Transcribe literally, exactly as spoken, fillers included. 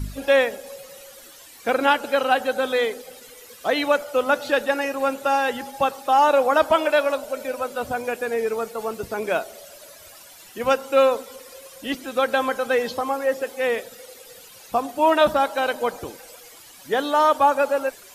ಕರ್ನಾಟಕ ರಾಜ್ಯದಲ್ಲಿ ಐವತ್ತು ಲಕ್ಷ ಜನ ಇರುವಂತ ಇಪ್ಪತ್ತಾರು ಒಳಪಂಗಡಗಳು ಕೊಟ್ಟಿರುವಂತಹ ಸಂಘಟನೆ ಇರುವಂತ ಒಂದು ಸಂಘ. ಇವತ್ತು ಇಷ್ಟು ದೊಡ್ಡ ಮಟ್ಟದ ಈ ಸಮಾವೇಶಕ್ಕೆ ಸಂಪೂರ್ಣ ಸಹಕಾರ ಕೊಟ್ಟು ಎಲ್ಲಾ ಭಾಗದಲ್ಲಿ